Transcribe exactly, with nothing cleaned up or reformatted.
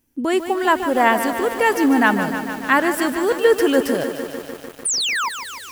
बै कमलाफोरा जोबोद गाज्रि मोनामो आरो जोबोद लोथो लोथो।